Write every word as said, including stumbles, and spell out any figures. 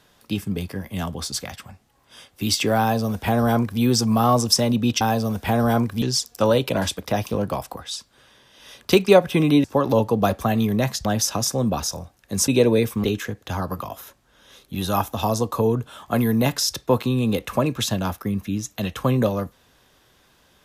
Diefenbaker in Elbow, Saskatchewan. Feast your eyes on the panoramic views of miles of sandy beach, eyes on the panoramic views, the lake, and our spectacular golf course. Take the opportunity to support local by planning your next life's hustle and bustle and see get away from a day trip to Harbor Golf. Use off the Hosel code on your next booking and get twenty percent off green fees and a twenty dollars